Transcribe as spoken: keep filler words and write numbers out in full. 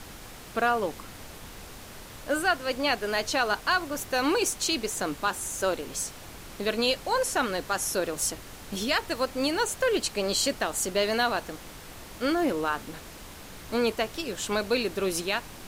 Пролог. За два дня до начала августа мы с Чибисом поссорились. Вернее, он со мной поссорился. Я-то вот ни на столечко не считал себя виноватым. Ну и ладно. Не такие уж мы были друзья.